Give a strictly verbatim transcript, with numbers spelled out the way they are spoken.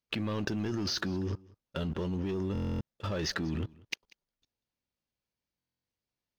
Rocky Mountain Middle School and Bonneville High School.